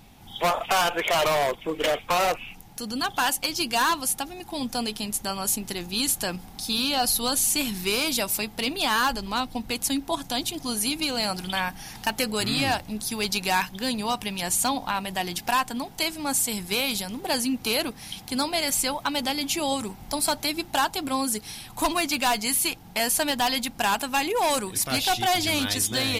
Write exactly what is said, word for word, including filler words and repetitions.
Boa tarde, Carol. Tudo na paz? Tudo na paz. Edgar, você estava me contando aqui antes da nossa entrevista que a sua cerveja foi premiada numa competição importante, inclusive, Leandro, na categoria hum. em que o Edgar ganhou a premiação, a medalha de prata, não teve uma cerveja no Brasil inteiro que não mereceu a medalha de ouro. Então só teve prata e bronze. Como o Edgar disse, essa medalha de prata vale ouro. Ele Explica tá pra gente demais, isso daí, né?